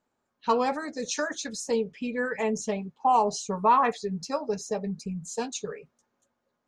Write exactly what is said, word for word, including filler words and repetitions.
However, the Church of Saint Peter and Saint Paul survived until the seventeenth century.